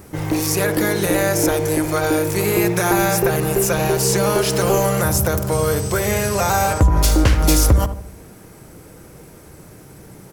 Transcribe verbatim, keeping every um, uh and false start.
В зеркале заднего вида останется все, что у нас с тобой было.